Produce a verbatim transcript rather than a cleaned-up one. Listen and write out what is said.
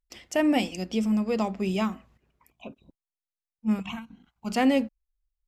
在每一个地方的味道不一样。它，嗯，它我在那